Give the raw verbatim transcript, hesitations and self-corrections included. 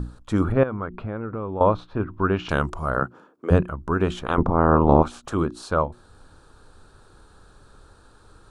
To him, a Canada lost to the British Empire meant a British Empire lost to itself.